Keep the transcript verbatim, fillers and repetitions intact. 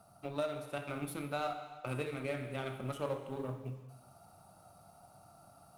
والله يا مستر احنا الموسم ده بهدلنا جامد يعني، ما خدناش ولا بطولة.